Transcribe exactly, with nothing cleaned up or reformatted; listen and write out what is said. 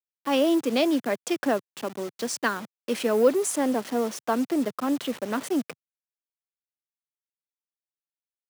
I ain't in any particular trouble just now, if you wouldn't send a fellow stumping the country for nothing.